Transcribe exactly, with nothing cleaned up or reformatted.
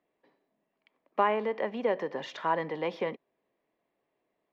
Violet erwiderte das strahlende Lächeln